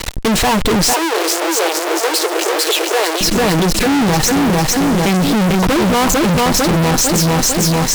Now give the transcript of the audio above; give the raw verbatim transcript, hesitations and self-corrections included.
In fact, it was seriously most of his friends were through Boston, Boston, and he quite lost in Boston, Boston, Boston, Boston.